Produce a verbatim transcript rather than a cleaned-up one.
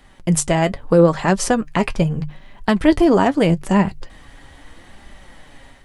Instead, we will have some acting, and pretty lively at that.